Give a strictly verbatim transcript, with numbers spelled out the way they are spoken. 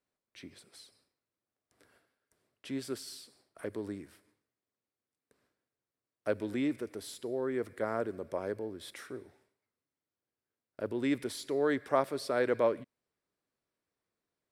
Jesus. Jesus, I believe. I believe that the story of God in the Bible is true. I believe the story prophesied about